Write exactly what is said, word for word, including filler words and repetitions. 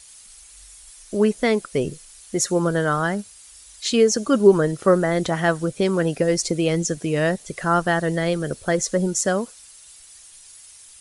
We thank thee, this woman and I. She is a good woman for a man to have with him when he goes to the ends of the earth to carve out a name and a place for himself.